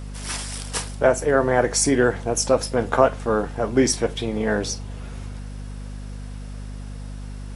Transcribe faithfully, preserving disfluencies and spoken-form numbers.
That's aromatic cedar. That stuff's been cut for at least fifteen years.